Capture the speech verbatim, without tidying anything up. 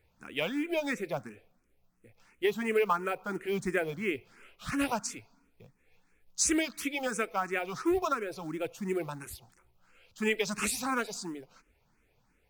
열 명의 제자들, 예수님을 만났던 그 제자들이 하나같이 침을 튀기면서까지 아주 흥분하면서 우리가 주님을 만났습니다. 주님께서 다시 살아나셨습니다.